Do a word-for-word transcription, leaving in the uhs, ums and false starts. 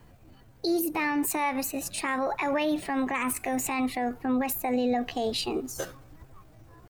Eastbound services travel away from Glasgow Central from westerly locations.